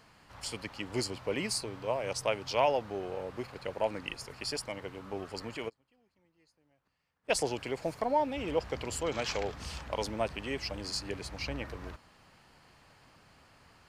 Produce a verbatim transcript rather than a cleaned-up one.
все-таки вызвать полицию, да, и оставить жалобу об их противоправных действиях. Естественно, как я был возмутил, возмутил их действиями. Я сложил телефон в карман и легкой трусой начал разминать людей, потому что они засиделись в машине. Как бы.